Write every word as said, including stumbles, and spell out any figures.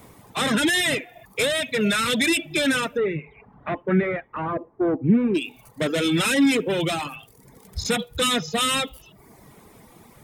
और हमें एक नागरिक के नाते अपने आप को भी बदलना ही होगा। सबका साथ,